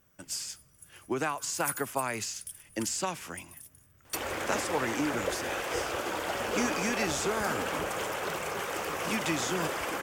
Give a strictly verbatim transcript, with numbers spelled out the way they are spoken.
without sacrifice and suffering. That's what our ego says. You, you deserve, you deserve.